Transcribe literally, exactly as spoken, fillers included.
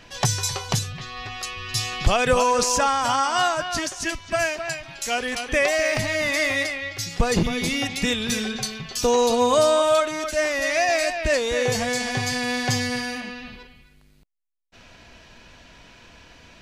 भरोसा जिस पे करते हैं वही दिल तोड़ देते हैं।